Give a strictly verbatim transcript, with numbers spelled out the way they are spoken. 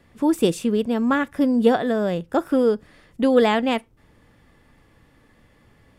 ผู้เสียชีวิตเนี่ยมากขึ้นเยอะเลยก็คือดูแล้วเนี่ย